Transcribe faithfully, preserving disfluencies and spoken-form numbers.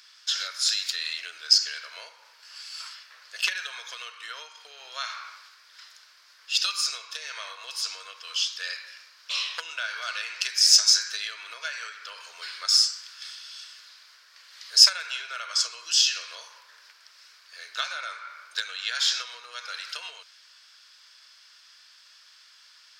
血がついているんですけれども、けれどもこの両方は一つのテーマを持つものとして本来は連結させて読むのが良いと思います。さらに言うならば、その後ろのガダラでの癒しの物語とも